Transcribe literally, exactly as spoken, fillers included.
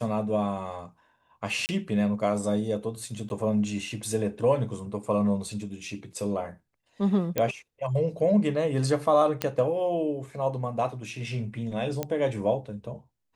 relacionado a, a chip, né? No caso aí, a todo sentido, estou falando de chips eletrônicos, não estou falando no sentido de chip de celular. Uhum. Eu acho que é Hong Kong, né? E eles já falaram que até o final do mandato do Xi Jinping lá, eles vão pegar de volta, então.